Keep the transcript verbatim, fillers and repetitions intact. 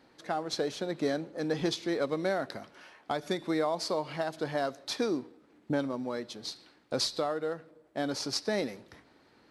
conversation again in the history of America. I think we also have to have two minimum wages, a starter and a sustaining.